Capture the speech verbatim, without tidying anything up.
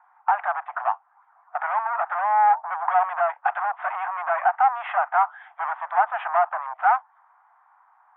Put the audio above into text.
אל תאבד תקווה. אתה לא, אתה לא מבוגר מדי, אתה לא צעיר מדי, אתה מי שאתה, ובסיטואציה שבה אתה נמצא,